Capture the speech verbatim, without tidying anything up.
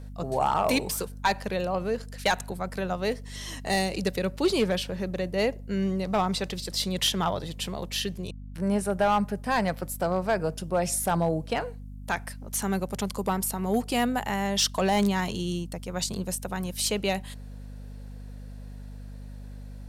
od wow. tipsów akrylowych, kwiatków akrylowych e, i dopiero później weszły hybrydy. Bałam się oczywiście, to się nie trzymało, to się trzymało trzy dni. Nie zadałam pytania podstawowego, czy byłaś samoukiem? Tak, od samego początku byłam samoukiem, e, szkolenia i takie właśnie inwestowanie w siebie.